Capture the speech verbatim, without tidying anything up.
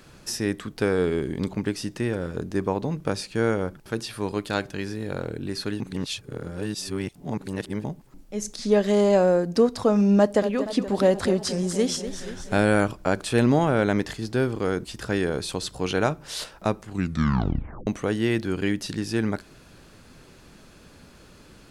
C'est toute euh, une complexité euh, débordante parce que en fait, il faut recaractériser euh, les solides. Est-ce qu'il y aurait euh, d'autres matériaux qui pourraient être réutilisés ? Alors, actuellement, euh, la maîtrise d'œuvre euh, qui travaille euh, sur ce projet-là a pour idée d'employer et de réutiliser le matériau